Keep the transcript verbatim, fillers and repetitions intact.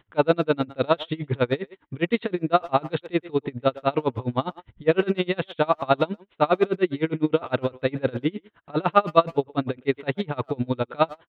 ಕದನದ ನಂತರ ಶೀಘ್ರವೇ ಬ್ರಿಟಿಷರಿಂದ ಆಗಷ್ಟೇ ಸೋತಿದ್ದ ಸಾರ್ವಭೌಮ ಎರಡನೆಯ ಶಾ ಆಲಂ ಸಾವಿರದ ಏಳುನೂರ ಅರವತ್ತೈದರಲ್ಲಿ ಅಲಹಾಬಾದ್ ಒಪ್ಪಂದಕ್ಕೆ ಸಹಿ ಹಾಕುವ ಮೂಲಕ